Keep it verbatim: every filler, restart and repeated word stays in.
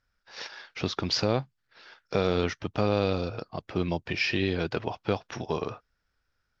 choses comme ça. Euh, je peux pas un peu m'empêcher euh, d'avoir peur pour, euh,